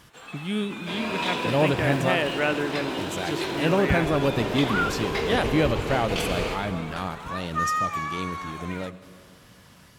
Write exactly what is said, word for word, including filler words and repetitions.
You you have to it think ahead on, rather than exactly. just... And it all depends on what they give you, too. Yeah. If you have a crowd that's like, I'm not playing this fucking game with you, then you're like,